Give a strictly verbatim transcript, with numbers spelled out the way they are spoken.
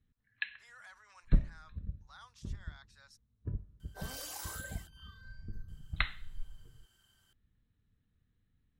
Here, everyone can have lounge chair access.